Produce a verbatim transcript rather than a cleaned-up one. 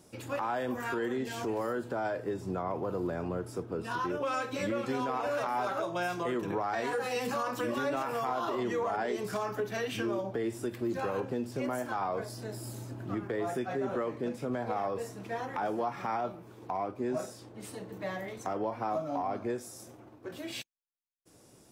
I am pretty sure that is not what a landlord's supposed to do. Well, you, you do not have a, a right. You do not have a you right. You basically John, broke into my house. You basically broke into my house. I will have August. You said the batteries. I will have August. But you